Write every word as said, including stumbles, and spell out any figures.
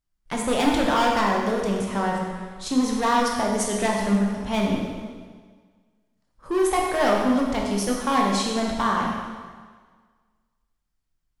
As they entered Argyle Buildings, however, she was roused by this address from her companion. "Who is that girl who looked at you so hard as she went by?"